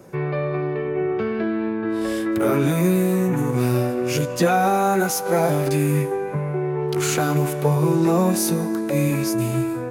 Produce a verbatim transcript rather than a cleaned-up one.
Пролинуло життя насправді, душа мов поголосок пізній.